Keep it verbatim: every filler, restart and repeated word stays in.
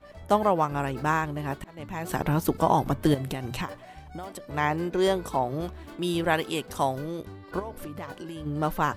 ต้องระวังอะไรบ้างนะคะท่านในแพทย์สาธารณสุขก็ออกมาเตือนกันค่ะนอกจากนั้นเรื่องของมีรายละเอียดของโรคฝีดาษลิงมาฝาก